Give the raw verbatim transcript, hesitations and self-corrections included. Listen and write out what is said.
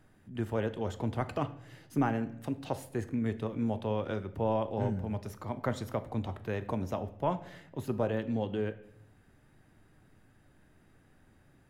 du får et årskontrakt da, som er en fantastisk måte å øve på, og mm. på en måte ska, kanskje skape kontakter, komme seg opp på, og så bare må du